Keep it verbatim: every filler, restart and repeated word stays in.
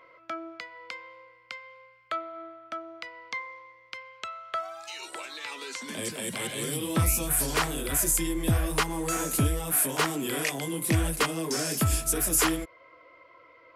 Ey, ey, ey, ey, du hast davon, das ist sieben Jahre Hammer Rack, Klinger von, yeah, und du kleiner, kleiner Rack, sechs aus sieben